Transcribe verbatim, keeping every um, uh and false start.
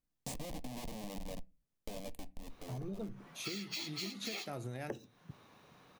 Anladım. Şey ilgimi çekti aslında yani